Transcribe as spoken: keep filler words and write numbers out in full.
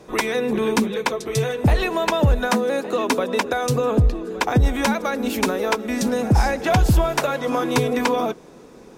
Early mama when I wake up, I dey thank God. And if you have an issue, now your business. I just want all the money in the world.